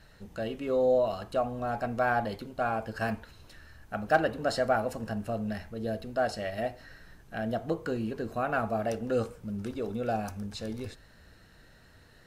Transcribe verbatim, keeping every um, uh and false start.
một cái video ở trong Canva để chúng ta thực hành. À, bằng cách là chúng ta sẽ vào cái phần thành phần này. Bây giờ chúng ta sẽ à, nhập bất kỳ cái từ khóa nào vào đây cũng được. Mình ví dụ như là mình sẽ